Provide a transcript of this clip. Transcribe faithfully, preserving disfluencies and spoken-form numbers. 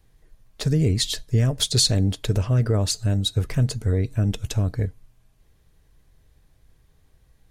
To the east, the Alps descend to the high grasslands of Canterbury and Otago.